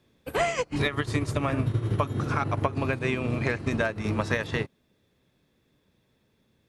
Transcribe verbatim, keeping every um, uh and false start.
Ever since naman, pag, ha, pag maganda yung health ni Daddy, masaya siya eh.